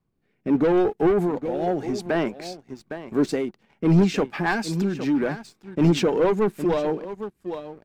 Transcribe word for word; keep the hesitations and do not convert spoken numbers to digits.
and go over all his banks. Verse eight, and he shall pass through Judah, and he shall overflow